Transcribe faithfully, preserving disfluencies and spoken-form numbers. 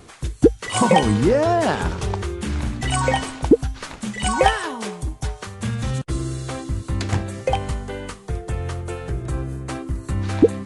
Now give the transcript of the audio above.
Oh, yeah! Wow!